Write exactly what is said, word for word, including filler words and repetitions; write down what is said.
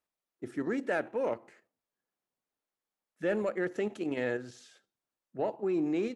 if you read that book, then what you're thinking is, what we need